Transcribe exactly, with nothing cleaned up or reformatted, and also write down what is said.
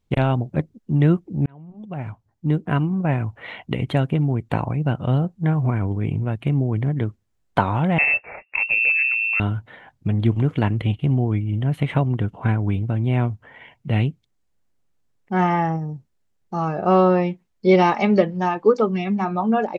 cho một ít nước nóng vào, nước ấm vào, để cho cái mùi tỏi và ớt nó hòa quyện và cái mùi nó được tỏ ra. Ờ, mình dùng nước lạnh thì cái mùi nó sẽ không được hòa quyện vào nhau. Đấy. À, trời ơi, vậy là em định là cuối tuần này em làm món đó đại